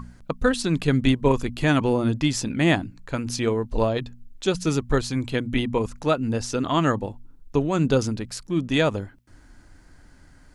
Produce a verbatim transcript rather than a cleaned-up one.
"A person can be both a cannibal and a decent man," Kanzio replied, "just as a person can be both gluttonous and honorable. The one doesn't exclude the other."